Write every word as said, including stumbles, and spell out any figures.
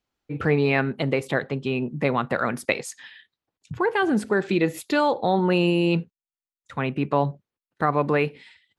premium and they start thinking they want their own space. four thousand square feet is still only twenty people, probably.